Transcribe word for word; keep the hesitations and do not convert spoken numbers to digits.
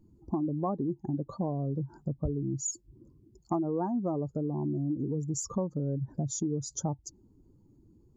upon the body and called the police. On arrival of the lawmen, it was discovered that she was chopped